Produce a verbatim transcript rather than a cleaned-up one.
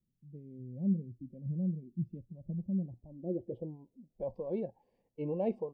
de Android, si tienes un Android, y si no estás buscando en las pantallas, que son peor todavía, en un iPhone